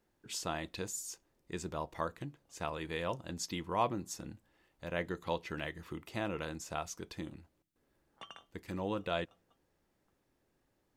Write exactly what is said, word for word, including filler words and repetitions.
Scientists Isabel Parkin, Sally Vale, and Steve Robinson at Agriculture and Agri-Food Canada in Saskatoon. The canola died